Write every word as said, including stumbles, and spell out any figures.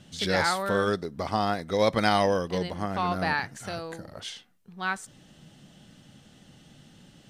Just hour, further behind, go up an hour or go and then behind fall an hour. back. So oh, gosh. last